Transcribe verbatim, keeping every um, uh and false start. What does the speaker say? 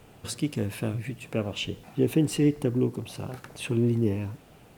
Qui avait fait un revue de Supermarché. J'avais fait une série de tableaux comme ça, sur le linéaire.